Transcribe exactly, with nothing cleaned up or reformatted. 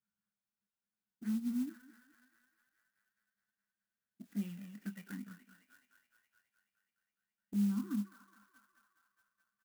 Ujú. Sí, eso te cuento. No.